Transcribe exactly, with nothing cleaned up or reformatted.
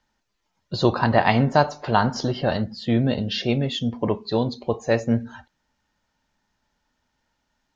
So kann der Einsatz pflanzlicher Enzyme in chemischen Produktionsprozessen